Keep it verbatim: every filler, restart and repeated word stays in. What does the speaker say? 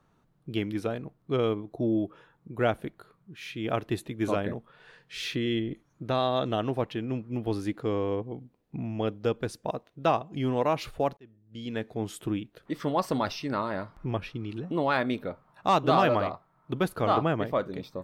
game design-ul, uh, cu graphic și artistic design-ul. Okay. Și da, na, nu face, nu, nu pot să zic că mă dă pe spate. Da, e un oraș foarte bine construit. E frumoasă mașina aia. Mașinile? Nu, aia mică. Ah, The da, Mai da, Mai. Da. The best car, da, The Mai Mai. E foarte okay. mișto.